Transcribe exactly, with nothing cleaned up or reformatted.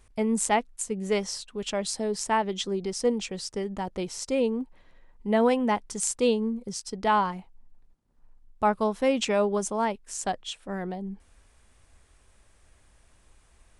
Insects exist which are so savagely disinterested that they sting, knowing that to sting is to die. Barkilphedro was like such vermin.